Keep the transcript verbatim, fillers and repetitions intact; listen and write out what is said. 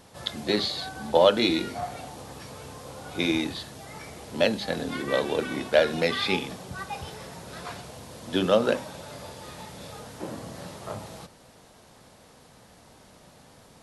This body is mentioned in the Bhagavad Gita as machine. Do you know that?